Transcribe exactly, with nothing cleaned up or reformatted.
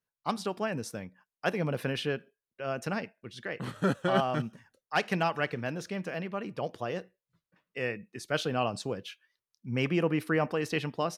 I'm still playing this thing. I think I'm going to finish it uh, tonight, which is great. um, I cannot recommend this game to anybody. Don't play it, it, especially not on Switch. Maybe it'll be free on PlayStation Plus.